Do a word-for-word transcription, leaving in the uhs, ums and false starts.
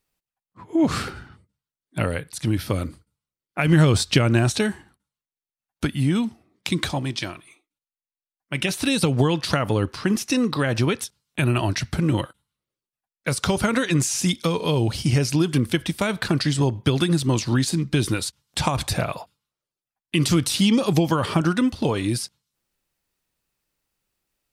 Whew. All right, it's going to be fun. I'm your host, John Naster, but you can call me Johnny. My guest today is a world traveler, Princeton graduate, and an entrepreneur. As co-founder and C O O, he has lived in fifty-five countries while building his most recent business, TopTal, into a team of over one hundred employees